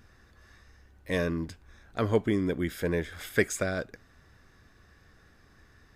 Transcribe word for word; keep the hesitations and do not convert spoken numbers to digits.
And I'm hoping that we finish, fix that.